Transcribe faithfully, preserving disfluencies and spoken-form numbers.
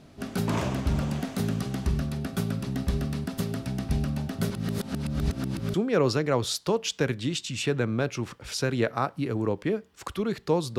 W sumie rozegrał sto czterdzieści siedem meczów w Serie A i Europie, w których to zdobył